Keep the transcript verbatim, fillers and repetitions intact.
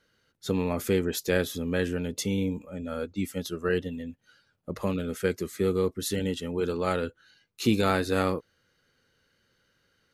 some of my favorite stats was measuring the team and uh, defensive rating and opponent effective field goal percentage. And with a lot of key guys out,